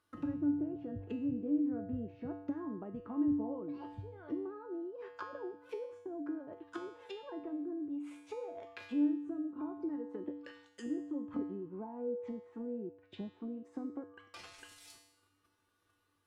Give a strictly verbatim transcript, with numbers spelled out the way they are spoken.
Presentations is in danger of being shut down by the common cold. Mommy, I don't feel so good. I feel like I'm gonna be sick. Here's some cough medicine. This will put you right to sleep. Just leave some for...